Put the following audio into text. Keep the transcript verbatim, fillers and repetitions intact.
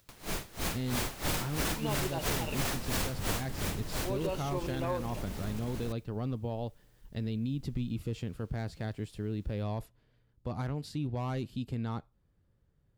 And I don't think no, that's instant success by accident. It's still Kyle Shanahan offense. I know they like to run the ball, and they need to be efficient for pass catchers to really pay off. But I don't see why he cannot